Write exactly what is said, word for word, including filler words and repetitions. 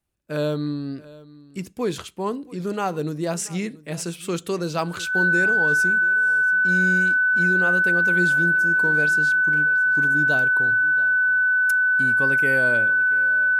Um, e depois respondo, e do nada, no dia a seguir, essas pessoas todas já me responderam, ou assim, e, e do nada tenho outra vez vinte conversas por, por lidar com. E qual é que é a,